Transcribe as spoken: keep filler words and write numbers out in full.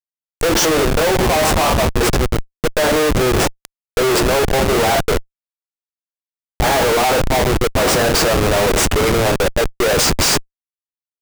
virtually no crosstalk on this. What that means is there is no overlap. I had a lot of problems with my Samsung when I was gaming on the F P S